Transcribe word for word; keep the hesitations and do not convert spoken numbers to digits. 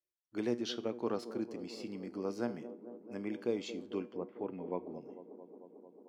глядя широко раскрытыми синими глазами на мелькающие вдоль платформы вагоны.